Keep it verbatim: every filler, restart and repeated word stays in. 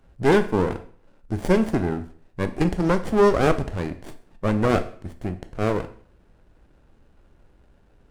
Therefore, the sensitive and intellectual appetites are not distinct powers.